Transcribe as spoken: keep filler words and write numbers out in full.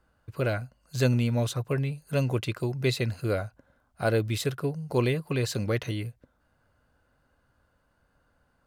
फोरा जोंनि मावसाफोरनि रोंग'थिखौ बेसेन होआ आरो बिसोरखौ गले-गले सोंबाय थायो।